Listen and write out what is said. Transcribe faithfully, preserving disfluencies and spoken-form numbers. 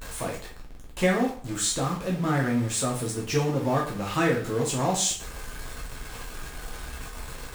fight. Carol, you stop admiring yourself as the Joan of Arc of the hired girls, or I'll... Sp-